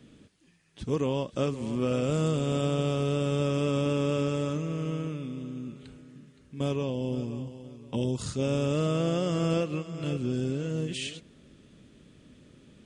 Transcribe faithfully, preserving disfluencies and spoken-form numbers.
تو را اول مرا آخر نوشت،